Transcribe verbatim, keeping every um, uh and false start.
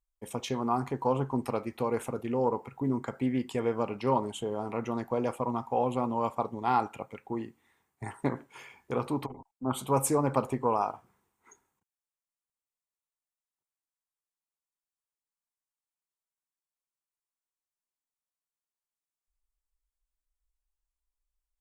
e facevano anche cose contraddittorie fra di loro, per cui non capivi chi aveva ragione, se avevano ragione quelli a fare una cosa, noi a farne un'altra, per cui era tutto una situazione particolare.